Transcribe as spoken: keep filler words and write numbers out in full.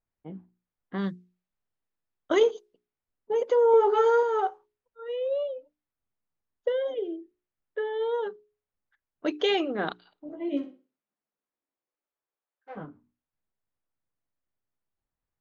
อ่ะเอ้ยไม่ถูกอ่ะเฮ้ยใช่เออโอ้ยเก่งอ่ะเฮ้ยค่ะ